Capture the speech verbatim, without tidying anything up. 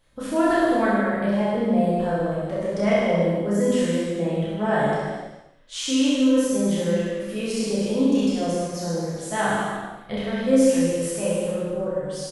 Before the coroner, it had been made public that the dead woman was in truth named Rudd. She who was injured refused to give any details concerning herself, and her history escaped the reporters.